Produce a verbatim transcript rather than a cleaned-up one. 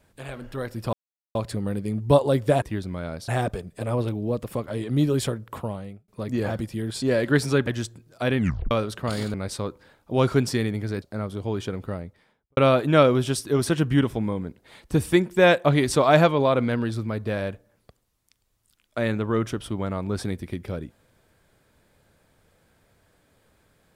I haven't directly talked talk to him or anything, but like that tears in my eyes happened, and I was like, what the fuck? I immediately started crying, like yeah. happy tears. Yeah, Grayson's like, I just I didn't know I was crying, and then I saw it. Well, I couldn't see anything because and I was like, holy shit, I'm crying. But uh no, it was just it was such a beautiful moment to think that. Okay, so I have a lot of memories with my dad and the road trips we went on listening to Kid Cudi.